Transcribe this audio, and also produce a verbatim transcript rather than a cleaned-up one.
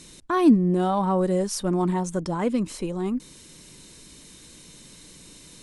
I know how it is when one has the diving feeling.